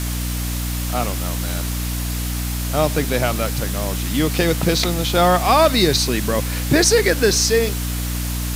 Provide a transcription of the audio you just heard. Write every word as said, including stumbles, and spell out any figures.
I don't know, man. I don't think they have that technology. You okay with pissing in the shower? Obviously, bro. Pissing in the sink